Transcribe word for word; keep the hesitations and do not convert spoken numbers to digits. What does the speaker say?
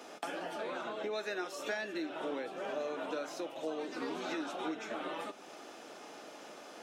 He was an outstanding poet of the so-called Regions poetry.